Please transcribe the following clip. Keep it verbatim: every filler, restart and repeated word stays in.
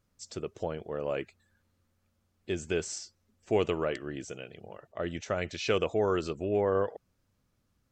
to the point where, like, is this for the right reason anymore? Are you trying to show the horrors of war?